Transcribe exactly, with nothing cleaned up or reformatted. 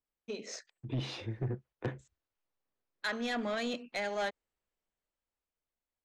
Isso. Vixe. A minha mãe, ela